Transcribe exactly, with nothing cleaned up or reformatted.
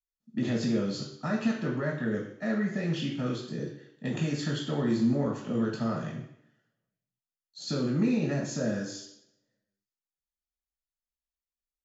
because he goes, I kept a record of everything she posted in case her stories morphed over time. So to me, that says